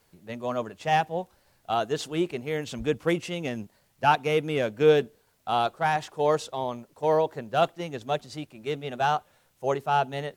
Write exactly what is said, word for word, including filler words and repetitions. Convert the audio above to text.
You've been going over to chapel uh, this week and hearing some good preaching, and Doc gave me a good uh, crash course on choral conducting, as much as he can give me in about forty-five minutes.